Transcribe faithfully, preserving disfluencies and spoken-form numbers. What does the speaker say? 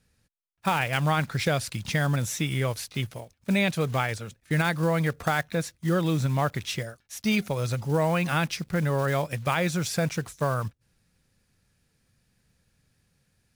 Hi, I'm Ron Kraszewski, Chairman and C E O of Stifel Financial Advisors. If you're not growing your practice, you're losing market share. Stifel is a growing, entrepreneurial, advisor-centric firm.